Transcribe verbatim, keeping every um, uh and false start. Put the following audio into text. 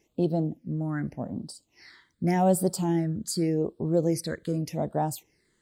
even more important. Now is the time to really start getting to our grassroots.